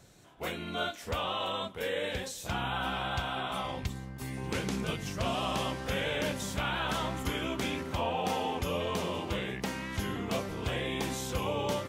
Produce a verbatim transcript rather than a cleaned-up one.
When the trumpet sounds, when the trumpet sounds, we'll be called away to a place so